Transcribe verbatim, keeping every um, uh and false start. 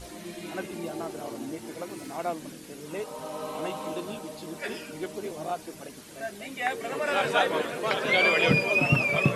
அனைத்து இந்திய அண்ணா திராவிட முன்னேற்ற கழகம் இந்த நாடாளுமன்ற தேர்தலிலே அனைத்து இடங்களில் வெற்றி பெற்று மிகப்பெரிய வரலாற்றை படைக்கிறார்.